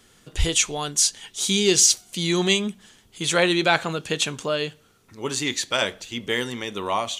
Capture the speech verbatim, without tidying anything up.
pitch once. He is fuming. He's ready to be back on the pitch and play. What does he expect? He barely made the roster.